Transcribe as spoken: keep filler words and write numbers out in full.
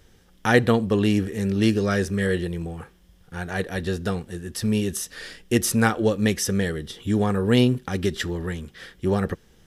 I don't believe in legalized marriage anymore. I, I, I just don't. It, it, to me, it's it's not what makes a marriage. You want a ring, I get you a ring. You want to